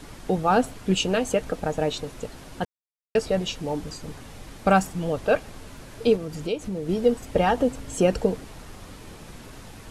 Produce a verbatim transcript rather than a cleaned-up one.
у вас включена сетка прозрачности. Следующим образом. Просмотр. И вот здесь мы видим спрятать сетку